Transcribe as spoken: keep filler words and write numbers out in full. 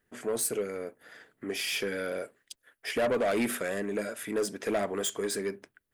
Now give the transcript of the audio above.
في مصر آه، مش آه، مش لعبة ضعيفة يعني، لا في ناس بتلعب وناس كويسة جدا.